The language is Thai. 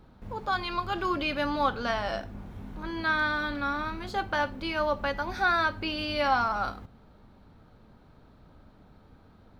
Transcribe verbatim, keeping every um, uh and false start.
พวกตอนนี้มันก็ดูดีไปหมดแหละมันนานนะไม่ใช่แป๊บเดียวอะไปตั้งห้าปีอะ